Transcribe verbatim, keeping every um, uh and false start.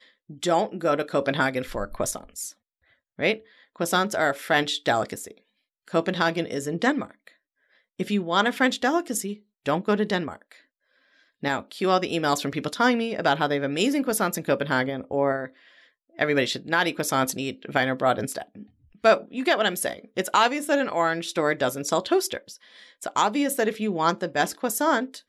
don't go to Copenhagen for croissants, right? Croissants are a French delicacy. Copenhagen is in Denmark. If you want a French delicacy, don't go to Denmark. Now, cue all the emails from people telling me about how they have amazing croissants in Copenhagen, or everybody should not eat croissants and eat Wienerbrot instead. But you get what I'm saying. It's obvious that an orange store doesn't sell toasters. It's obvious that if you want the best croissant,